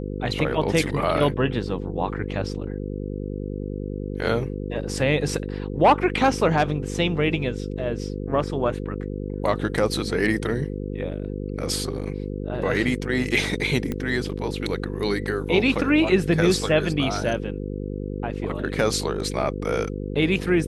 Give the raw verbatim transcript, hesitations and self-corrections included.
I think I'll take Mikal Bridges over Walker Kessler. Yeah. Yeah. Say, say Walker Kessler having the same rating as as Russell Westbrook. Walker Kessler's eighty-three. Yeah. That's uh. uh bro, eighty-three. eighty-three is supposed to be like a really good role eighty-three player. is the Kessler new seventy-seven. I feel Walker like Kessler is not that. eighty-three is